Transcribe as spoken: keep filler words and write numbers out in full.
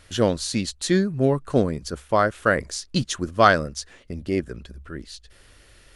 Jean seized two more coins of five francs, each with violence, and gave them to the priest.